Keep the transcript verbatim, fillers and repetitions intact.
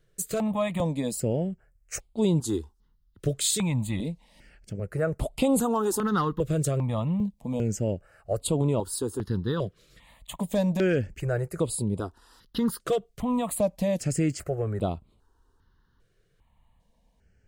웨스트햄과의 경기에서 축구인지 복싱인지 정말 그냥 폭행 상황에서는 나올 법한 장면 보면서 어처구니 없으셨을 텐데요. 축구 팬들 비난이 뜨겁습니다. 킹스컵 폭력 사태 자세히 짚어봅니다.